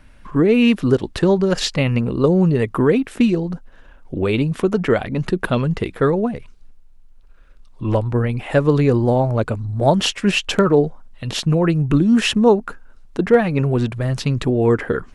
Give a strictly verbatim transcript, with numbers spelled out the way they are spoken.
Brave little Tilda standing alone in a great field, waiting for the dragon to come and take her away. Lumbering heavily along like a monstrous turtle and snorting blue smoke, the dragon was advancing toward her.